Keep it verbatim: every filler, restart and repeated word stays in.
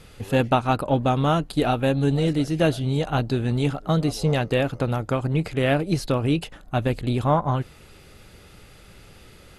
C'est Barack Obama qui avait mené les États-Unis à devenir un des signataires d'un accord nucléaire historique avec l'Iran en